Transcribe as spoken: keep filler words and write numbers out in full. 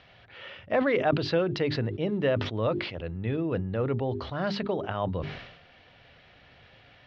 Every episode takes an in-depth look at a new and notable classical album.